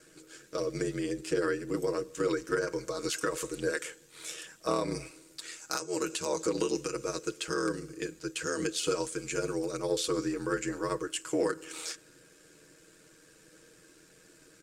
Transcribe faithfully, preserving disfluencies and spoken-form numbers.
uh, Mimi and Carrie. We want to really grab them by the scruff of the neck. Um, I want to talk a little bit about the term, it, the term itself in general, and also the emerging Roberts Court.